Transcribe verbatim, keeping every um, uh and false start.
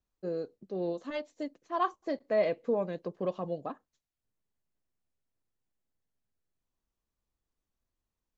그, 또 살았을, 살았을 때 에프원을 또 보러 가본 거야?